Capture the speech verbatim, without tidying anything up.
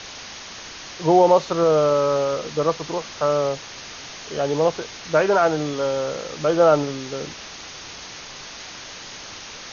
جوه مصر آه، جربت تروح آه، يعني مناطق بعيدا عن ال- بعيدا عن ال-